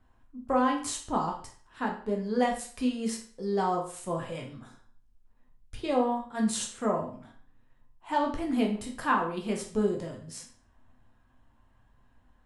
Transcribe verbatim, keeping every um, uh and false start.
Bright spot had been Lefty's love for him, pure and strong, helping him to carry his burdens.